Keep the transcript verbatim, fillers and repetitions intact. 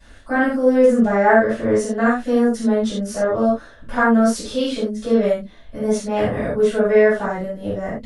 Chroniclers and biographers have not failed to mention several prognostications given in this manner, which were verified in the event.